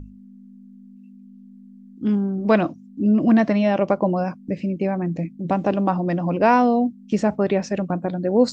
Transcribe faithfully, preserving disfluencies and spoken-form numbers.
Mm, bueno, una tenida de ropa cómoda, definitivamente. Un pantalón más o menos holgado, quizás podría ser un pantalón de buzo.